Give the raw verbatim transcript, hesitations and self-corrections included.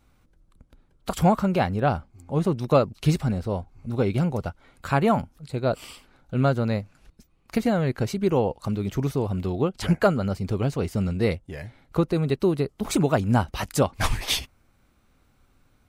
딱 정확한 게 아니라 어디서 누가 게시판에서 누가 얘기한 거다. 가령 제가 얼마 전에 캡틴 아메리카 십일 호 감독인 조루소 감독을 잠깐 네. 만나서 인터뷰를 할 수가 있었는데 예. 그것 때문에 이제 또 이제 혹시 뭐가 있나 봤죠.